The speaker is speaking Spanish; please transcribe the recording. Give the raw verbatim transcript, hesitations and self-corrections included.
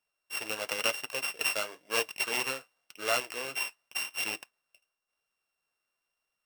cinematográficos están Rob Schneider, Langos,